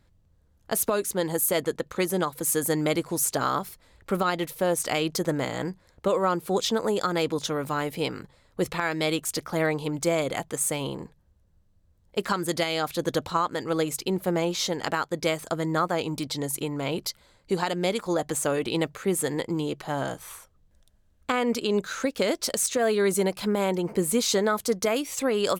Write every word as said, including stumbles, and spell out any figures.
A spokesman has said that the prison officers and medical staff provided first aid to the man, but were unfortunately unable to revive him, with paramedics declaring him dead at the scene. It comes a day after the department released information about the death of another Indigenous inmate who had a medical episode in a prison near Perth. And in cricket, Australia is in a commanding position after day three of